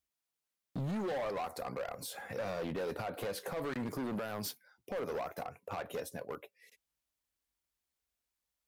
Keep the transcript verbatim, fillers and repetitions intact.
You are Locked On Browns, uh, your daily podcast covering the Cleveland Browns, part of the Locked On Podcast Network.